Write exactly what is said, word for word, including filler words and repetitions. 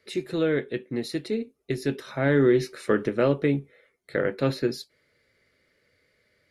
Particular ethnicity is at higher risk for developing keratosis.